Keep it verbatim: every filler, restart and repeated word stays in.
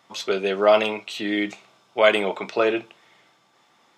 whether they're running, queued, waiting or completed.